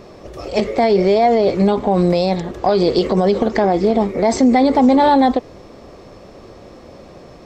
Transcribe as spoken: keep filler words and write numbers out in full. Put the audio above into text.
esta idea de no comer. Oye, y como dijo el caballero, le hacen daño también a la naturaleza.